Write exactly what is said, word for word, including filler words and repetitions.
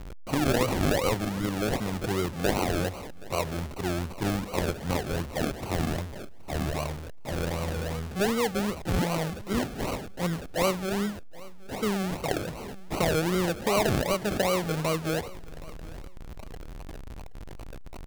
Who will ever be listening to it now? Probably through, through, uh, not one, oh, around, around, around, maybe around, on every single, probably a problem, everybody in my book.